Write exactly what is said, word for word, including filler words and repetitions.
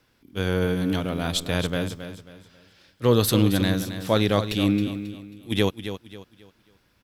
ö, nyaralást tervez. Ródoszon ugyanez, Falirakin, ugye